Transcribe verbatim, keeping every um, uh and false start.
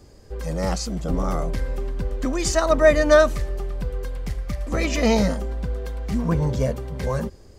and ask them tomorrow, do we celebrate enough? Raise your hand. You wouldn't get one.